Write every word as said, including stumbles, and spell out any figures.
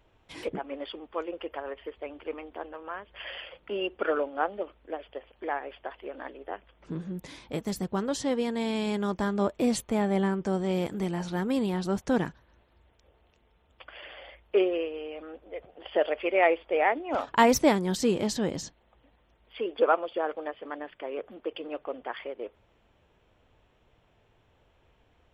que también es un polen que cada vez se está incrementando más y prolongando la, la estacionalidad. Uh-huh. ¿Desde cuándo se viene notando este adelanto de, de las gramíneas, doctora? Eh, ¿Se refiere a este año? A este año, sí, eso es. Sí, llevamos ya algunas semanas que hay un pequeño contagio de